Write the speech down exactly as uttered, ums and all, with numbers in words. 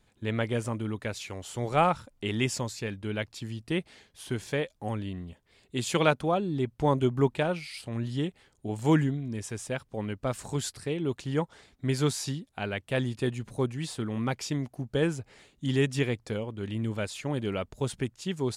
Les magasins de location sont rares et l'essentiel de l'activité se fait en ligne. Et sur la toile, les points de blocage sont liés au volume nécessaire pour ne pas frustrer le client, mais aussi à la qualité du produit selon Maxime Coupez. Il est directeur de l'innovation et de la prospective au